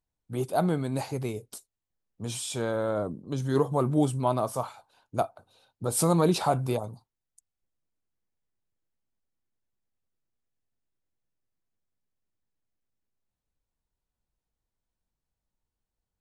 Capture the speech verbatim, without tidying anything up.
بيتأمن من الناحية ديت. مش آه، مش بيروح ملبوس بمعنى أصح، لا. بس أنا ماليش حد يعني.